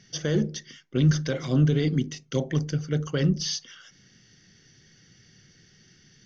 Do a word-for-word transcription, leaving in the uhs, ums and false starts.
ausfällt, blinkt der andere mit doppelter Frequenz.